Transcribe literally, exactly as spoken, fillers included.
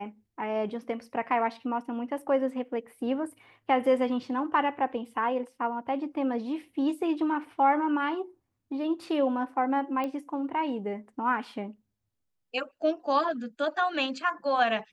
É, de uns tempos para cá, eu acho que mostram muitas coisas reflexivas, que às vezes a gente não para para pensar, e eles falam até de temas difíceis de uma forma mais gentil, uma forma mais descontraída, tu não acha? Eu concordo totalmente. Agora,